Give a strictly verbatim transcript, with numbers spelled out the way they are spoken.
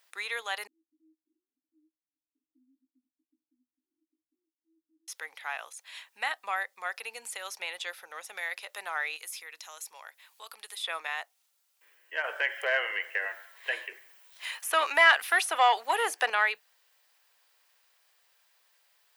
Breeder led in spring trials. Matt Mart, Marketing and Sales Manager for North America at Benari, is here to tell us more. Welcome to the show, Matt. Yeah, thanks for having me, Karen. Thank you. So, Matt, first of all, what is Benari